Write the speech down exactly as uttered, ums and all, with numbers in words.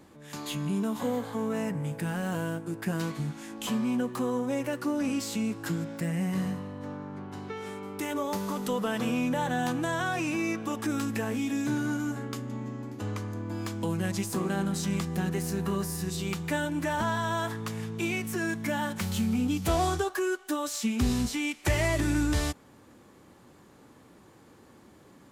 君の微笑みが浮かぶ、君の声が恋しくて、でも言葉にならない僕がいる。同じ空の下で過ごす時間がいつか君に届くと信じてる。